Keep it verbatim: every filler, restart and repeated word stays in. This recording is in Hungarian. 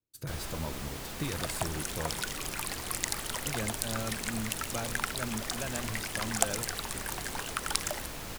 Ezt a magnót. Tiéd a szórítól. Igen, bár nem, le nem húztam, de